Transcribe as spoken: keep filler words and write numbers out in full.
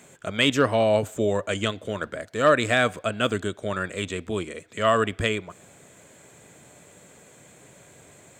a major haul for a young cornerback. They already have another good corner in A J Bouye. They already paid